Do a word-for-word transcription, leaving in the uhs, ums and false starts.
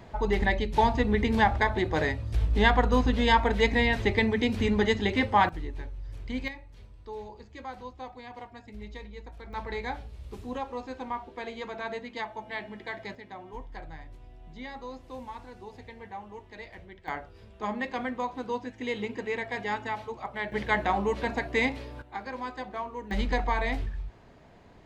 आपको देखना है कि कौन से मीटिंग में आपका पेपर है। तो यहाँ पर दोस्तों जो यहाँ पर देख रहे हैं सेकंड मीटिंग तीन बजे से लेके पाँच बजे तक, ठीक है। तो इसके बाद दोस्तों आपको यहाँ पर अपना सिग्नेचर ये सब करना पड़ेगा। तो पूरा प्रोसेस हम आपको पहले ये बता देते कि आपको अपना एडमिट कार्ड कैसे डाउनलोड करना है। जी हाँ दोस्तों, मात्र दो सेकंड में डाउनलोड करें एडमिट कार्ड। तो हमने कमेंट बॉक्स में दोस्तों इसके लिए लिंक दे रखा है जहाँ से आप लोग अपना एडमिट कार्ड डाउनलोड कर सकते हैं। अगर वहाँ से आप डाउनलोड नहीं कर पा रहे हैं